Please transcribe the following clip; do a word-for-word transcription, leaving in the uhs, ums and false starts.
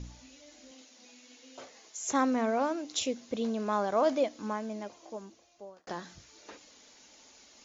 Саморончик принимал роды мамина компота.